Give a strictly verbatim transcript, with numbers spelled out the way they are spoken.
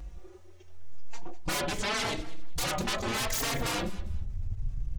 Talk about the next segment.